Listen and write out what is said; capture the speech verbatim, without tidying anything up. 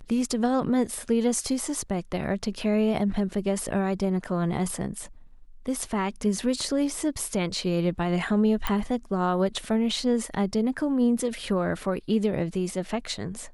These developments lead us to suspect that Urticaria and pemphigus are identical in essence. This fact is richly substantiated by the homeopathic law, which furnishes identical means of cure for either of these affections.